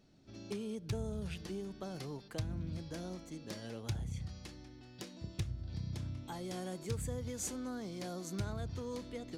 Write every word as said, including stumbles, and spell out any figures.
И дождь бил по рукам, не дал тебя рвать. А я родился весной, я узнал эту петлю